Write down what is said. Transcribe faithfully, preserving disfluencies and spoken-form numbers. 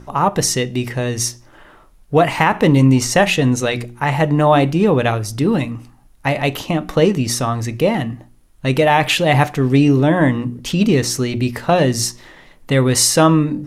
opposite, because what happened in these sessions, like, I had no idea what I was doing. I, I can't play these songs again. Like, it actually, I have to relearn tediously because there was some